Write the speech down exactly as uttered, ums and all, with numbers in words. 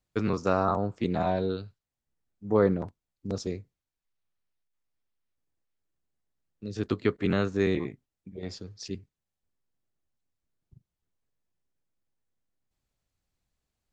pues nos da un final bueno, no sé, no sé tú qué opinas de, de eso, sí.